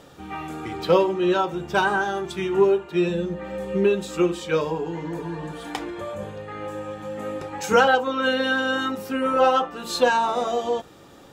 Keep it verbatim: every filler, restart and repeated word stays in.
He told me of the times he worked in minstrel shows, traveling throughout the South.